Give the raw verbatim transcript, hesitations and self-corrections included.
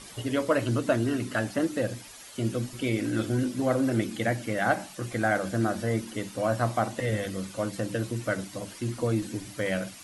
Yo, por ejemplo, también en el call center, siento que no es un lugar donde me quiera quedar, porque la verdad se me hace que toda esa parte de los call centers súper tóxico y súper